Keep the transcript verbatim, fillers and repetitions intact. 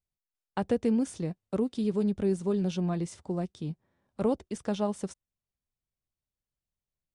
От этой мысли руки его непроизвольно сжимались в кулаки, рот искажался в